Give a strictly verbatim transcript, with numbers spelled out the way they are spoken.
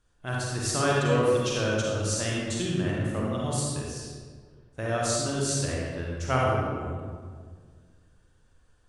At the side door of the church are the same two men from the hospice. They are snow-stained and travel-worn.